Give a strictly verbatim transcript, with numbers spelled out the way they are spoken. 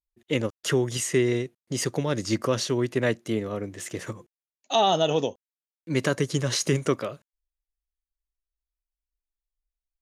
への競技性にそこまで軸足を置いてないっていうのはあるんですけど。ああ、なるほど。メタ的な視点とか